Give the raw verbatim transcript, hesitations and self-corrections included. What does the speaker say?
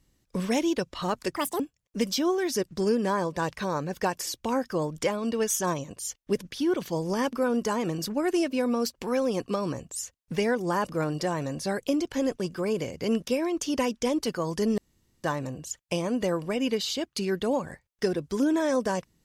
Ready to pop the question? The jewelers at Blue Nile dot com have got sparkle down to a science with beautiful lab-grown diamonds worthy of your most brilliant moments. Their lab-grown diamonds are independently graded and guaranteed identical to diamonds, and they're ready to ship to your door. Go to Blue Nile dot com